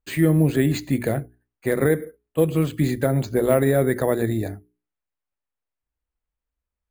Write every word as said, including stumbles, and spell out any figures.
secció museística que rep tots els visitants de l'àrea de cavalleria.